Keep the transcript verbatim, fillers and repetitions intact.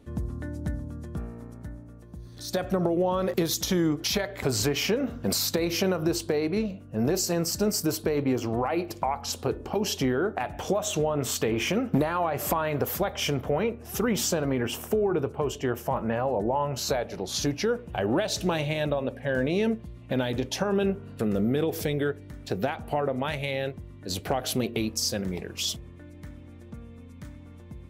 Step number one is to check position and station of this baby. In this instance, this baby is right occiput posterior at plus one station. Now I find the flexion point, three centimeters forward of the posterior fontanelle along sagittal suture. I rest my hand on the perineum and I determine from the middle finger to that part of my hand is approximately eight centimeters.